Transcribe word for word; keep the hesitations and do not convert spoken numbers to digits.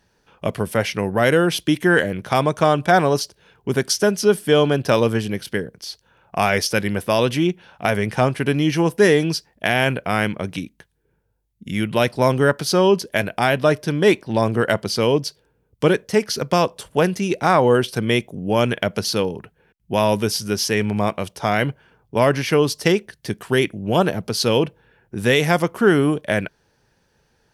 A professional writer, speaker, and Comic-Con panelist with extensive film and television experience. I study mythology, I've encountered unusual things, and I'm a geek. You'd like longer episodes, and I'd like to make longer episodes, but it takes about twenty hours to make one episode. While this is the same amount of time larger shows take to create one episode, they have a crew, and